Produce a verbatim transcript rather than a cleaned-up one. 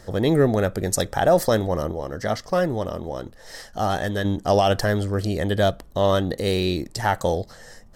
Melvin Ingram went up against like Pat Elflein one-on-one or Josh Klein one-on-one. Uh, and then a lot of times where he ended up on a tackle